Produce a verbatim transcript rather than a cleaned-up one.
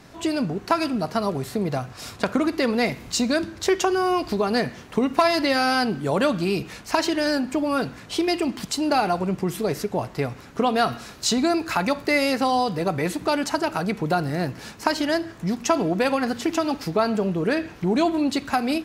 지는 못하게 좀 나타나고 있습니다. 자, 그렇기 때문에 지금 칠천 원 구간을 돌파에 대한 여력이 사실은 조금은 힘에 좀 붙인다라고 좀 볼 수가 있을 것 같아요. 그러면 지금 가격대에서 내가 매수가를 찾아가기보다는 사실은 육천오백 원에서 칠천 원 구간 정도를 노려봄직함이